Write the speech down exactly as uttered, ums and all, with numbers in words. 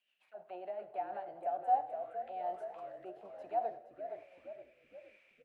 Beta, gamma, and delta, and they can together